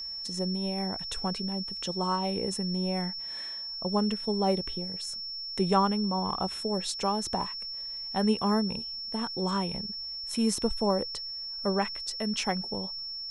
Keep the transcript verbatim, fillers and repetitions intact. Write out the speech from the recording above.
is in the air, a twenty-ninth of July is in the air. A wonderful light appears. The yawning maw of force draws back, and the army, that lion, sees before it, erect and tranquil,